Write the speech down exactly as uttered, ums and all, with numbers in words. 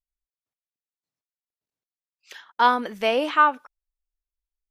Um, they have